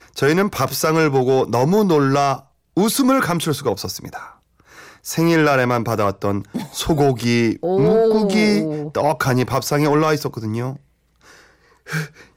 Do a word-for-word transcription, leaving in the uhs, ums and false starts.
저희는 밥상을 보고 너무 놀라 웃음을 감출 수가 없었습니다. 생일날에만 받아왔던 소고기, 묵고기 떡하니 밥상에 올라와 있었거든요.